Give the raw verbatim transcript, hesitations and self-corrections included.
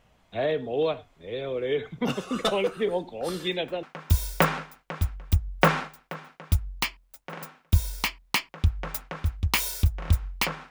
唉，冇啊！屌你，講呢啲我講先啊，真。